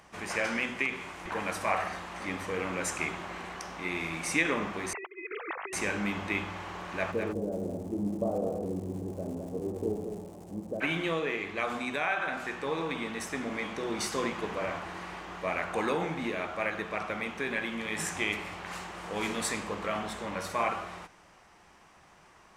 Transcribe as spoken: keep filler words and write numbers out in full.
Especialmente con las FARC, quienes fueron las que eh, hicieron, pues, especialmente la pérdida por eso, un cariño de la unidad ante todo, y en este momento histórico para, para Colombia, para el departamento de Nariño, es que hoy nos encontramos con las FARC.